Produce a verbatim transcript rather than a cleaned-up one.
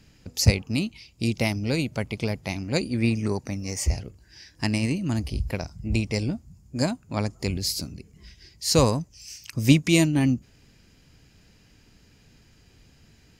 వెబ్సైట్ని ఈ టైంలో ఈ పర్టికులర్ టైంలో వీళ్ళు ఓపెన్ చేశారు అనేది మనకి ఇక్కడ డీటెయిల్గా వాళ్ళకి తెలుస్తుంది. సో విపిఎన్ అంటే